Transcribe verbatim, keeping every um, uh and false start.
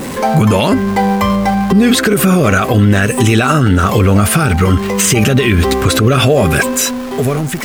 God dag. Nu ska du få höra om när lilla Anna och långa farbrorn seglade ut på stora havet och vad de fick